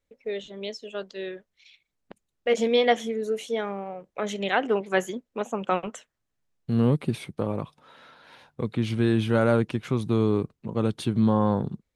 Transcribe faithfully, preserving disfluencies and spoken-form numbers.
que j'aime bien ce genre de... Ben, j'aime bien la philosophie en, en général, donc vas-y, moi ça me tente. Ok, super alors. Ok, je vais, je vais aller avec quelque chose de relativement